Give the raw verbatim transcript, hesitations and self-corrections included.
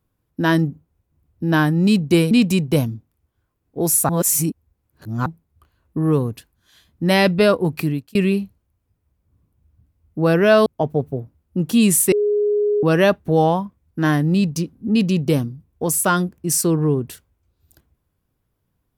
na Nididem Usaosi Road n'ebe okirikiri were ọpụpụ nke ise were pụọ na Nididem Usain Iso Road.